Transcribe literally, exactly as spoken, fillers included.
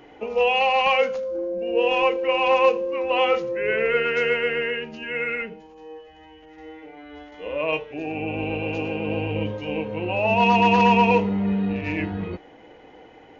Власть, благословение, запуту благ и